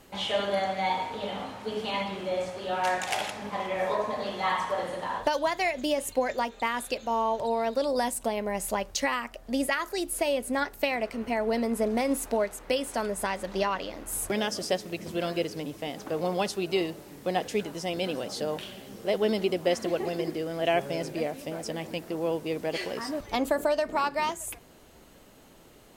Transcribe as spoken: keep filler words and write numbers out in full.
Show them that, you know, we can do this, we are a competitor. Ultimately, that's what it's about. But whether it be a sport like basketball or a little less glamorous like track, these athletes say it's not fair to compare women's and men's sports based on the size of the audience. We're not successful because we don't get as many fans, but when once we do, we're not treated the same anyway. So let women be the best at what women do and let our fans be our fans, and I think the world will be a better place. And for further progress,